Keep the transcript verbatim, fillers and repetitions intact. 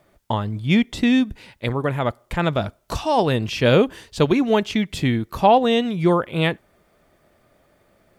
on YouTube, and we're going to have a kind of a call-in show. So we want you to call in your answer.